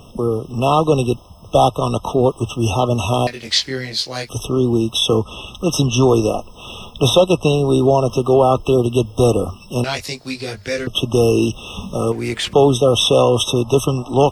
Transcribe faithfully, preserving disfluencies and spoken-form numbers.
We're now going to get back on the court, which we haven't had an experience like for three weeks, so let's enjoy that. The second thing, we wanted to go out there to get better, and I think we got better today. Uh, we exposed ourselves to different looks.